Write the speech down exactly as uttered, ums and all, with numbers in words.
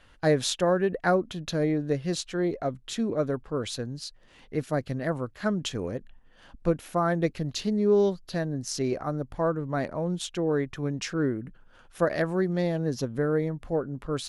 I have started out to tell you the history of two other persons, if I can ever come to it, but find a continual tendency on the part of my own story to intrude, for every man is a very important personality.